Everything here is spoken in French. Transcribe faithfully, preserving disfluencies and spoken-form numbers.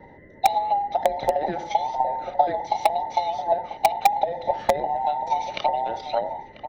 Le racisme, l'antisémitisme et toute autre forme de discrimination.